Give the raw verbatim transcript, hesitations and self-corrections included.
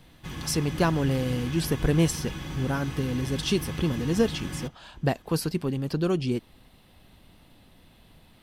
se mettiamo le giuste premesse durante l'esercizio, prima dell'esercizio, beh, questo tipo di metodologie